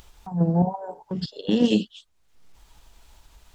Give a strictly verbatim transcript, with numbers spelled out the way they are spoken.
อ๋อโอเค